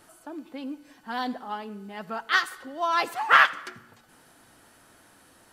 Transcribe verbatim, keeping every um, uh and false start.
something, and I never asked why. Ha!